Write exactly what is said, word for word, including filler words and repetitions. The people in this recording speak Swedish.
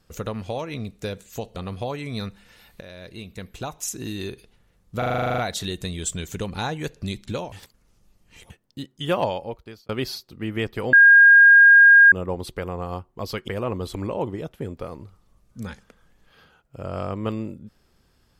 För de har inte fått den. De har ju ingen eh, egentligen plats i världseliten just nu. För de är ju ett nytt lag. Ja, och det är så, visst, vi vet ju om när de spelarna, alltså spelarna, men som lag vet vi inte än. Nej. Uh, men